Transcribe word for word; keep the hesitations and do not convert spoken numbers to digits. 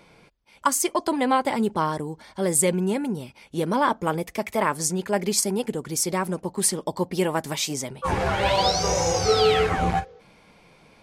Asi o tom nemáte ani páru, ale Země mě je malá planetka, která vznikla, když se někdo kdysi dávno pokusil okopírovat vaší Zemi.